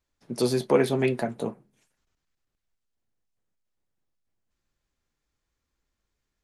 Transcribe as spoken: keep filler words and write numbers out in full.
Entonces por eso me encantó.